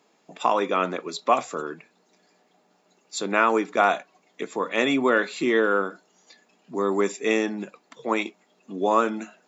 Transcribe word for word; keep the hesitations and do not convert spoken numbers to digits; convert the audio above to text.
polygon that was buffered. So now we've got, if we're anywhere here, we're within zero point one